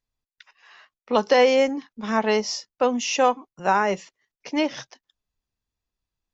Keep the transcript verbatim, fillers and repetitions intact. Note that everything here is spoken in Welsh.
Blodeuyn, mharis, bownsio, ddaeth, cnicht.